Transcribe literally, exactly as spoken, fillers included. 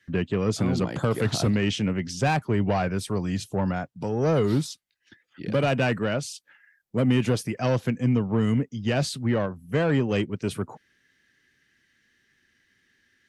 ridiculous and oh is a perfect God. summation of exactly why this release format blows. Yeah. But I digress. Let me address the elephant in the room. Yes, we are very late with this recording.